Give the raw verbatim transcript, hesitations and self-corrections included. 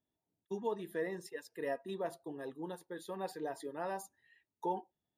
Tuvo diferencias creativas con algunas personas relacionadas con